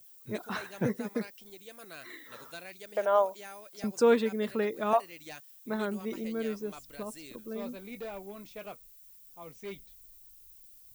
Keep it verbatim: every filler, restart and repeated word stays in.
Genau. Zum Zoo ist irgendwie ein bisschen, ja, wir haben wie immer unser Platzproblem.